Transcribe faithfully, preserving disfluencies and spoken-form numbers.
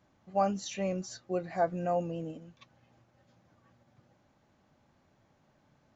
One's dreams would have no meaning.